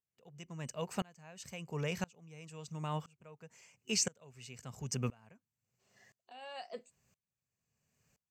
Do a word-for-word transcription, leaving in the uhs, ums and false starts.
op dit moment ook vanuit huis, geen collega's om je heen zoals normaal gesproken. Is dat overzicht dan goed te bewaren? Uh, het